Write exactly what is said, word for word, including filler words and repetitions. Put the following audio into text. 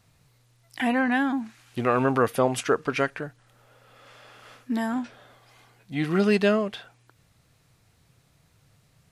I don't know. You don't remember a film strip projector? No. You really don't?